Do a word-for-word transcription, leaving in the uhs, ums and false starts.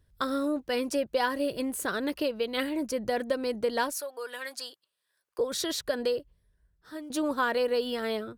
आउं पंहिंजे प्यारे इंसान खे विञाइण जे दर्द में दिलासो ॻोल्हण जी कोशिश कंदे हंजूं हारे रही आहियां।